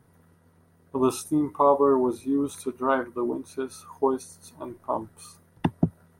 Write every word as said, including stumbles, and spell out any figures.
The steam power was used to drive the winches, hoists and pumps.